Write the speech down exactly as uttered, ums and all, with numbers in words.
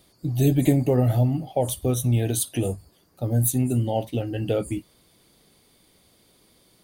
They became Tottenham Hotspur's nearest club, commencing the North London derby.